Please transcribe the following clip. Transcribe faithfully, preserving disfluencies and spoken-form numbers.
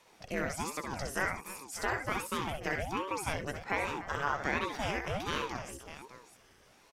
Irresistible desserts start by saving thirty-three percent with Prairie on all Birdie hair and candles.